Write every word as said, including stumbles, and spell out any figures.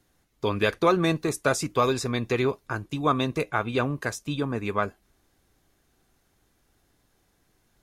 Donde actualmente está situado el cementerio, antiguamente había un castillo medieval.